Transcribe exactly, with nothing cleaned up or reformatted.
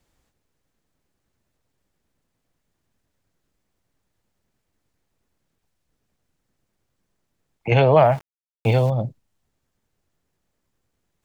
Nghỉ hưu hả? Nghỉ hưu hả?